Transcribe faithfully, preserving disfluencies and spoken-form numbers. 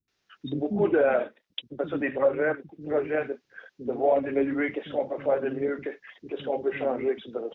C'est beaucoup de, ça, des projets, beaucoup de projets de, de voir, d'évaluer qu'est-ce qu'on peut faire de mieux, qu'est-ce qu'on peut changer, et cetera.